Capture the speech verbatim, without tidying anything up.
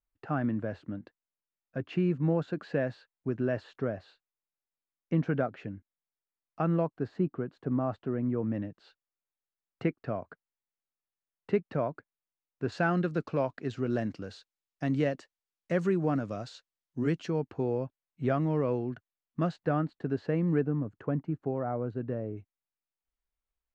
time investment. Achieve more success with less stress. Introduction. Unlock the secrets to mastering your minutes. Tick-tock. Tick-tock. The sound of the clock is relentless, and yet every one of us, rich or poor, young or old, must dance to the same rhythm of twenty-four hours a day.